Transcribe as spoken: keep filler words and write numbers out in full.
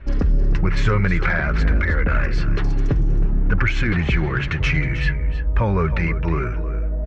With so many paths to paradise, the pursuit is yours to choose. Polo Deep Blue.